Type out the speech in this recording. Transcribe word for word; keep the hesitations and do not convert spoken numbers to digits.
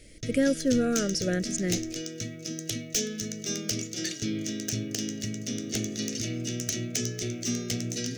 The girl threw her arms around his neck.